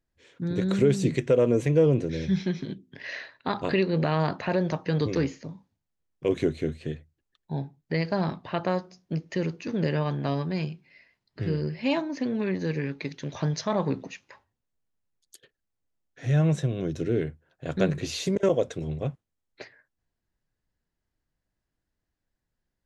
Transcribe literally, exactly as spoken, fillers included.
근데 그럴 수 음. 있겠다라는 생각은 드네. 아, 아, 그리고 나 다른 답변도 또 음, 있어. 오케이, 오케이, 오케이. 어, 내가 바다 밑으로 쭉 내려간 다음에 음, 그 해양 생물들을 이렇게 좀 관찰하고 있고 싶어. 해양 생물들을 약간 그 응. 심해어 같은 건가?